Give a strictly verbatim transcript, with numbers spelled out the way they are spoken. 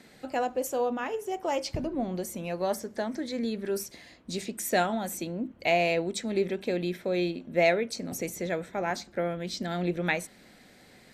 aquela pessoa mais eclética do mundo, assim. Eu gosto tanto de livros de ficção, assim. É, o último livro que eu li foi Verity, não sei se você já ouviu falar, acho que provavelmente não é um livro mais